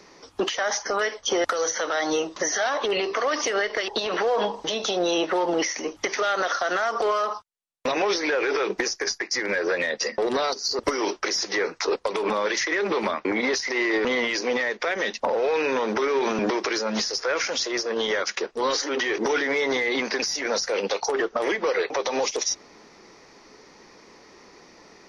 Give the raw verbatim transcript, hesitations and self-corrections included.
участвовать в голосовании. За или против — это его видение, его мысли. Светлана Ханагуа. На мой взгляд, это бесперспективное занятие. У нас был прецедент подобного референдума. Если не изменяет память, он был, был признан несостоявшимся из-за неявки. У нас люди более-менее интенсивно, скажем так, ходят на выборы, потому что в